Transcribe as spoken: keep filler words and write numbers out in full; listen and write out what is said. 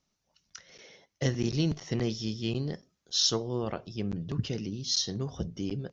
ad ilint tnagiyin sɣur yimeddukkal-is n uxeddim